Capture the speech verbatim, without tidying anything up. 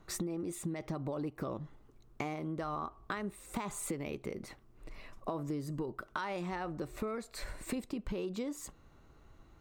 His name is Metabolical, and uh, I'm fascinated of this book. I have the first fifty pages,